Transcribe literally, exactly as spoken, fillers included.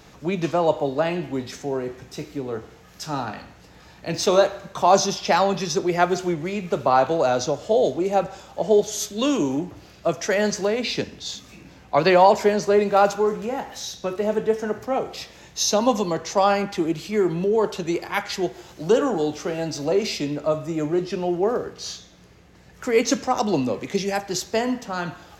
We develop a language for a particular time. And so that causes challenges that we have as we read the Bible as a whole. We have a whole slew of translations. Are they all translating God's word? Yes, but they have a different approach. Some of them are trying to adhere more to the actual literal translation of the original words. It creates a problem, though, because you have to spend time